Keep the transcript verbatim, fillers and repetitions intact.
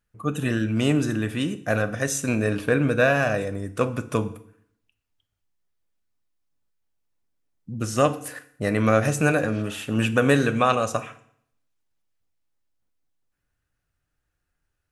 كتر الميمز اللي فيه انا بحس ان الفيلم ده يعني توب التوب. بالظبط. يعني ما بحس ان انا مش مش بمل بمعنى صح.